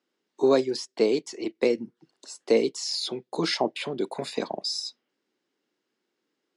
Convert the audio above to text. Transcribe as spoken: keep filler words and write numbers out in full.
Ohio State et Penn State sont co-champions de conférence.